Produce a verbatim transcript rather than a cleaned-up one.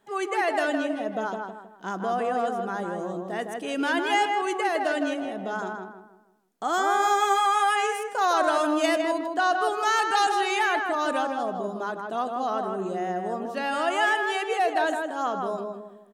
Pójdę do nieba, a boją z majątecki ma nie pójdę do nieba. Oj, skoro mnie Bóg to pomaga, że ja chorobo, ma kto choruje, umrze, o ja nie bieda z tobą.